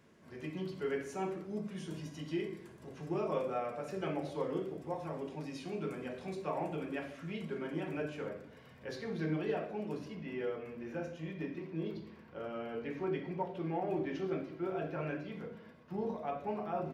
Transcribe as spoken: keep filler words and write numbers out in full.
Des techniques qui peuvent être simples ou plus sophistiquées pour pouvoir euh, bah, passer d'un morceau à l'autre, pour pouvoir faire vos transitions de manière transparente, de manière fluide, de manière naturelle. Est-ce que vous aimeriez apprendre aussi des, euh, des astuces, des techniques, euh, des fois des comportements ou des choses un petit peu alternatives pour apprendre à vous